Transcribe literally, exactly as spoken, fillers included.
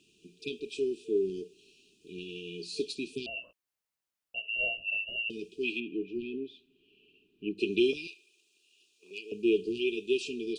temperature for uh, sixty-five. To preheat your drums, you can do that. And that would be a great addition to this